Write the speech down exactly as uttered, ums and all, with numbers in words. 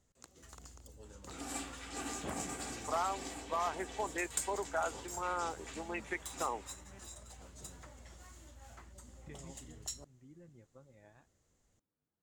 para responder se for o caso de uma, de uma infecção. Vâng ạ.